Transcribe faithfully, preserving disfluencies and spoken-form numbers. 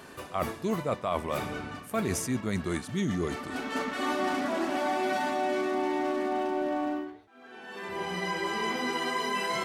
Arthur da Távola, falecido em dois mil e oito.